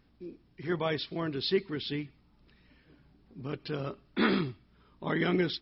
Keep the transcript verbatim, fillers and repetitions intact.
hereby sworn to secrecy, but uh, our youngest